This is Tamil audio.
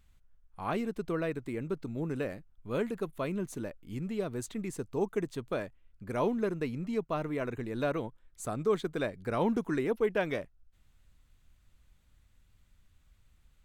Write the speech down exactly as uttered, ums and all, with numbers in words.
ஆயிரத்து தொள்ளாயிரத்து எண்பத்து மூனுல world cup ஃபைனல்ஸ்ல India west Indies தோக்கடிச்சப்ப கிரவுண்ட்ல இருந்த இந்திய பார்வையாளர்கள் எல்லாரும் சந்தோஷத்துல கிரவுண்டுக்குள்ளேயே போயிட்டாங்க.